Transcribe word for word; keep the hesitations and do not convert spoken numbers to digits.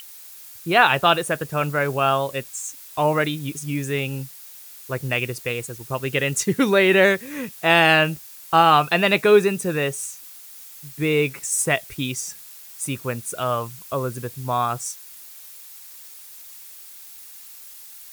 Yeah, I thought it set the tone very well. It's already u- using like negative space, as we'll probably get into later, and um, and then it goes into this big set piece sequence of Elisabeth Moss